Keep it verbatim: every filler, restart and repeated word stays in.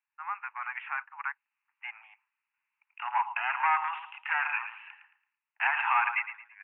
zaman da bana bir şarkı bırak dinleyeyim. Tamam. Hermanos Gitarres. El Harbi dinliyor.